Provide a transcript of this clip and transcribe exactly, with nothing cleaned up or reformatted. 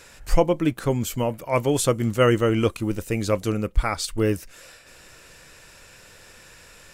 probably comes from, I've, I've also been very, very lucky with the things I've done in the past with